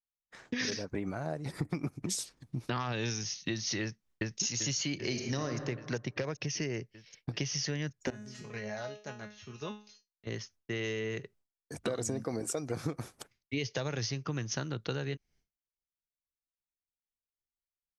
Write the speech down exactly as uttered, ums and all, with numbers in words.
de la primaria. No, es, es- es- es- sí, sí, sí. Ey, no, y te platicaba que ese, que ese sueño tan surreal, tan absurdo, este, Está recién don- comenzando. sí, estaba recién comenzando, todavía